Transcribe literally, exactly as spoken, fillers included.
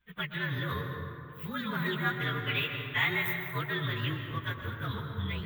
పట్టణంలో ఫూల్ మహల్ గా పిలువబడే ప్యాలెస్ హోటల్ మరియు ఒక దుర్గము ఉన్నాయి.